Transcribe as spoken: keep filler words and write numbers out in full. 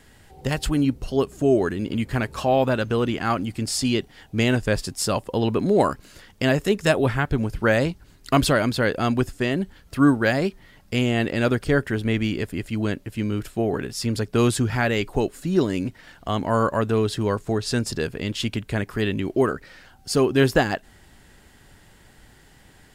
that's when you pull it forward and, and you kind of call that ability out, and you can see it manifest itself a little bit more. And I think that will happen with Rey. I'm sorry, I'm sorry, um, with Finn through Rey and, and other characters. Maybe if, if you went if you moved forward, it seems like those who had a quote feeling um, are are those who are force sensitive, and she could kind of create a new order. So there's that.